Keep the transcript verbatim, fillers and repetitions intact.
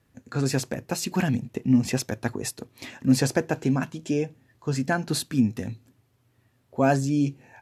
cosa si aspetta? Sicuramente non si aspetta questo. Non si aspetta tematiche così tanto spinte, quasi